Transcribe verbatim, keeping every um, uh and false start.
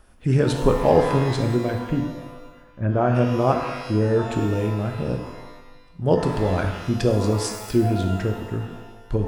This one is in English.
He has put all things under my feet, and I have not where to lay my head. Multiply, he tells us through his interpreter,